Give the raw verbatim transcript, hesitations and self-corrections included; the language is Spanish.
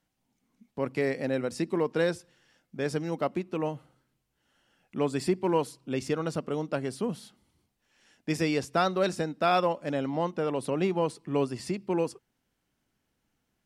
Porque en el versículo tres de ese mismo capítulo, los discípulos le hicieron esa pregunta a Jesús. Dice, y estando él sentado en el monte de los olivos, los discípulos